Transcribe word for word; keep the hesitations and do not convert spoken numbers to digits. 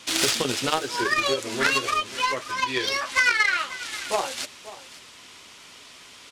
This one is not as good. You do have a little bit of a obstructed view. But